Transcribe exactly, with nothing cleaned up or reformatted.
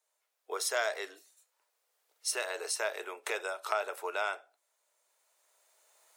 وسائل، سأل سائل كذا قال فلان،